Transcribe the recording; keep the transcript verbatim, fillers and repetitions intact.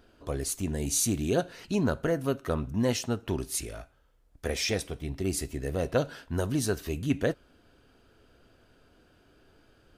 Палестина и Сирия и напредват към днешна Турция. През шестстотин тридесет и девета навлизат в Египет